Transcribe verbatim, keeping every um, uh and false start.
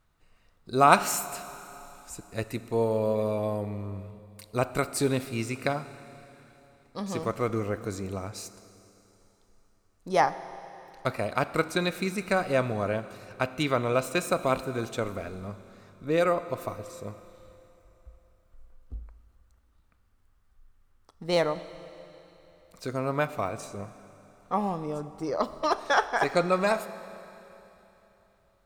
Lust è tipo um, l'attrazione fisica, uh-huh. Si può tradurre così, lust. Yeah. Ok, attrazione fisica e amore attivano la stessa parte del cervello. Vero o falso? Vero. Secondo me è falso. Oh mio Dio. Secondo me